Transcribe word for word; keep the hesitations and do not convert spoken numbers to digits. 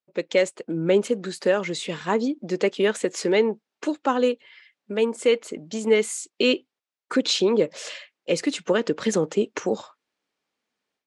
Podcast Mindset Booster. Je suis ravie de t'accueillir cette semaine pour parler mindset, business et coaching. Est-ce que tu pourrais te présenter pour